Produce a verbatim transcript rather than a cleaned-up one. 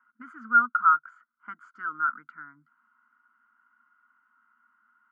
Missus Wilcox had still not returned.